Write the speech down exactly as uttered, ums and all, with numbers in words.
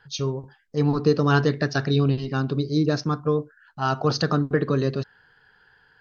তো এই মুহূর্তে তোমার হাতে একটা চাকরিও নেই, কারণ তুমি এই জাস্ট মাত্র কোর্সটা কমপ্লিট করলে। তো